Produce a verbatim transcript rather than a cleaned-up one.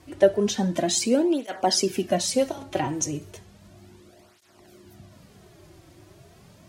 de concentració ni de pacificació del trànsit.